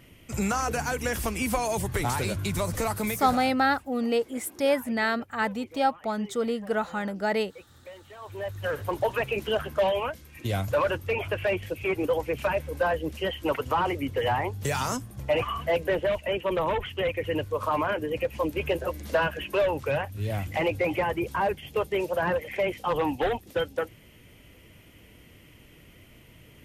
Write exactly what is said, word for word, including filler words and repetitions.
Na de uitleg van Ivo over Pinksteren. समयमा उनले stage नाम आदित्य पञ्चोली ग्रहण गरे. Net van opwekking teruggekomen. Ja. Dan wordt het Pinksterfeest gevierd met ongeveer vijftigduizend christenen op het Walibi-terrein. Ja. En ik, ik ben zelf een van de hoofdsprekers in het programma, dus ik heb van het weekend ook daar gesproken. Ja. En ik denk, ja, die uitstorting van de Heilige Geest als een wond, dat... dat